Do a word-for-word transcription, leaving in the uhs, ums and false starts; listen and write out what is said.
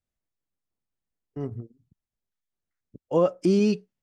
Uhum. Ó, E